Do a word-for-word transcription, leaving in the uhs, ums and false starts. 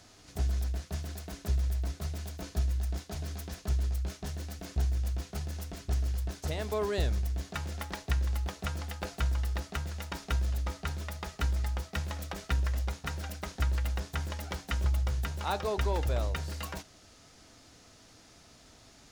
Tamborim. Ago-go bells.